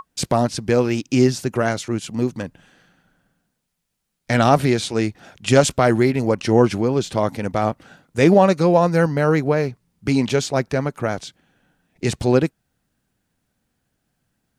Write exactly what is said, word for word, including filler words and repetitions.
Responsibility is the grassroots movement. And obviously, just by reading what George Will is talking about, they want to go on their merry way, being just like Democrats. Is political